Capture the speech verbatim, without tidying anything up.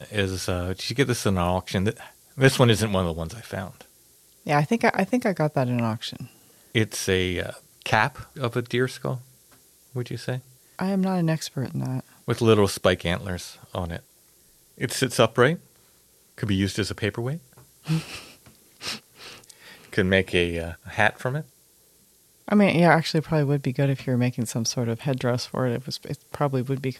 is, uh, did you get this in an auction? This one isn't one of the ones I found. Yeah, I think I, I think I got that in an auction. It's a uh, cap of a deer skull, would you say? I am not an expert in that. With little spike antlers on it. It sits upright. Could be used as a paperweight. Could make a uh, hat from it. I mean, yeah, actually, it probably would be good if you were making some sort of headdress for it. It was, it probably would be